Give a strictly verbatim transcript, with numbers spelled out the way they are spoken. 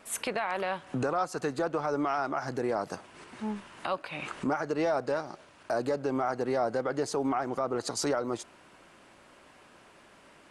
كذا على دراسة الجدوى هذا مع معهد ريادة. مم. اوكي. معهد ريادة اقدم معهد ريادة بعدين اسوي معي مقابلة شخصية على المشروع.